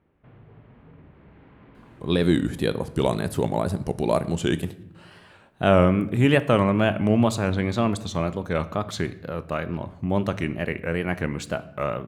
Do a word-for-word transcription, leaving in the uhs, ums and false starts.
levyyhtiöt ovat pilanneet suomalaisen populaarimusiikin? Ähm, hiljattain olemme muun muassa Helsingin Sanomista saaneet lukea kaksi, tai no, montakin eri, eri näkemystä äh,